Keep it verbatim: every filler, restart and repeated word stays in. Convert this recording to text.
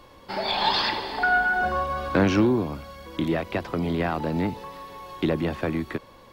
Un jour, il y a quatre milliards d'années, il a bien fallu que...